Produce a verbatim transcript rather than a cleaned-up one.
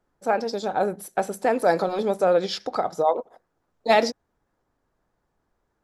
Zahntechnischer Assi- Assistent sein können und ich muss da die Spucke absaugen. Ja, hätte ich